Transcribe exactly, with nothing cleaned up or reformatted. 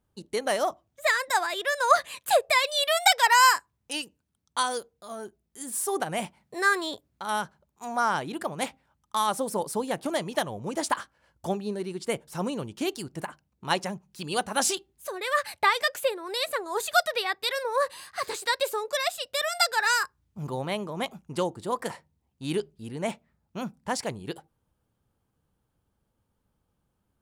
言ってんだよ。サンタはいるの？絶対にいるんだから。え、あ、あ、そうだね。何？あ、まあいるかもね。あ、そうそう、そういや去年見たのを思い出した。コンビニの入り口で寒いのにケーキ売ってた。舞ちゃん、君は正しい。それは大学生のお姉さんがお仕事でやってるの。私だってそんくらい知ってるんだから。ごめんごめん、ジョークジョーク。いるいるね。うん、確かにいる。